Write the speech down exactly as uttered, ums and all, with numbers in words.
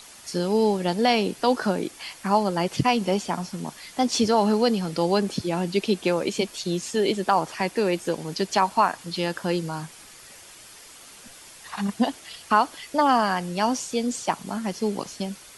植物、人类都可以。然后我来猜你在想什么，但其中我会问你很多问题，然后你就可以给我一些提示，一直到我猜对为止，我们就交换，你觉得可以吗？好，那你要先想吗？还是我先？